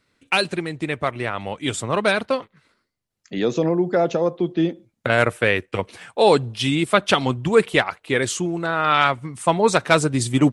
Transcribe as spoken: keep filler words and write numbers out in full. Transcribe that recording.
Altrimenti ne parliamo. Io sono Roberto. Io sono Luca, ciao a tutti. Perfetto. Oggi facciamo due chiacchiere su una famosa casa di sviluppo